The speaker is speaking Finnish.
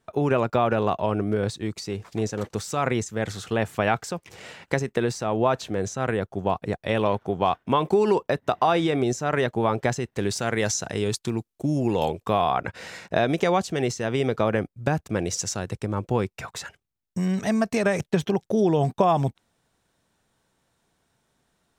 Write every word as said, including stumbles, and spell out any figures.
uudella kaudella on myös yksi niin sanottu Saris versus leffa-jakso. Käsittelyssä on Watchmen sarjakuva ja elokuva. Mä oon kuullut, että aiemmin sarjakuvan käsittelysarjassa ei olisi tullut kuuloonkaan. Mikä Watchmenissa ja viime kauden Batmanissa sai tekemään poikkeuksen? Mm, en mä tiedä, että olisi tullut kuuloonkaan, mutta